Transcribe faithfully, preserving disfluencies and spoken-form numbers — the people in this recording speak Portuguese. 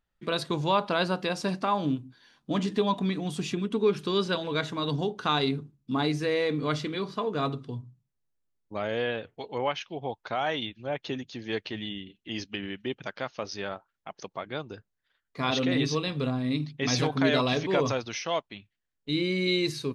parece que eu vou atrás até acertar um. Onde tem uma, comi- um sushi muito gostoso é um lugar chamado Hokkaido, mas é, eu achei meio salgado, pô. Lá é. Eu eu acho que o Hokkai não é aquele que veio aquele ex-B B B pra cá fazer a, a propaganda? Cara, Acho eu que é nem vou esse. lembrar, hein? Mas Esse a Hokkai é comida o lá que é fica boa. atrás do shopping? Isso,